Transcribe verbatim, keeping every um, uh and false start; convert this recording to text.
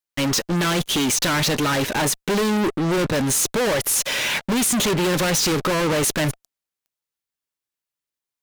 Nike started life as Blue Ribbon Sports. Recently, the University of Galway spent